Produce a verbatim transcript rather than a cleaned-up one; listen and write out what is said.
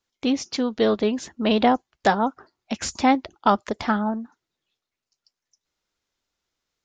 These two buildings made up the extent of the town.